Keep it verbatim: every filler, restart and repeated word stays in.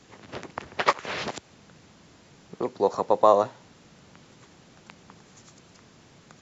Неплохо попало.